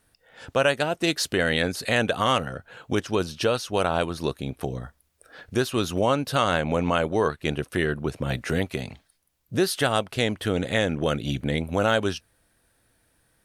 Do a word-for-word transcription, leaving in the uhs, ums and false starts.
But I got the experience and honor, which was just what I was looking for. This was one time when my work interfered with my drinking. This job came to an end one evening when I was